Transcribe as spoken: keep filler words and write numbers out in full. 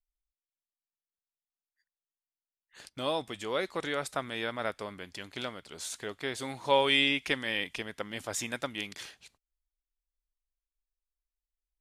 No, pues yo he corrido hasta media maratón, veintiún kilómetros. Creo que es un hobby que me, que me, tam- me fascina también.